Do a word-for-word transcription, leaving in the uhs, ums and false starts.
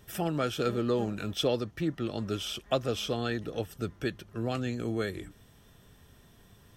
found myself alone and saw the people on the other side of the pit running away.